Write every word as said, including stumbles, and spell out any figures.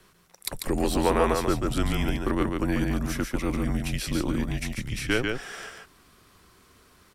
provozovaná na svém území, nejprve úplně jednoduše pořadovými čísly od jedničky výše.